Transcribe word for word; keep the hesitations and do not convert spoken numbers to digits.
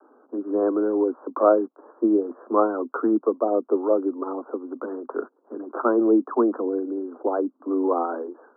The examiner was surprised to see a smile creep about the rugged mouth of the banker, and a kindly twinkle in his light blue eyes.